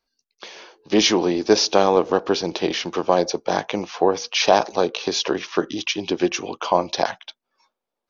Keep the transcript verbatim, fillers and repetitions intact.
Visually, this style of representation provides a back-and-forth chat-like history for each individual contact.